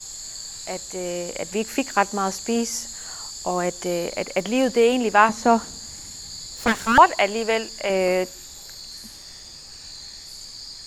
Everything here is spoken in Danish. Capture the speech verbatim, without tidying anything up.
At, øh, at vi ikke fik ret meget at spise, og at, øh, at, at livet det egentlig var så for hårdt alligevel. Øh,